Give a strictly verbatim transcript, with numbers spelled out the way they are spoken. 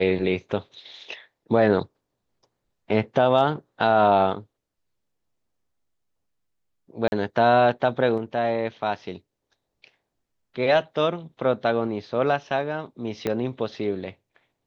listo. Bueno, esta va a... Bueno, esta, esta pregunta es fácil. ¿Qué actor protagonizó la saga Misión Imposible?